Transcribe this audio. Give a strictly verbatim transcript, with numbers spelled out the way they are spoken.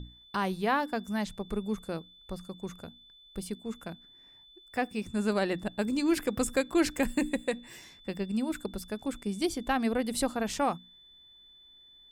А я, как знаешь, попрыгушка, поскакушка, посекушка, как их называли-то? Огневушка, поскакушка. Как огневушка, поскакушка. И здесь, и там, и вроде все хорошо.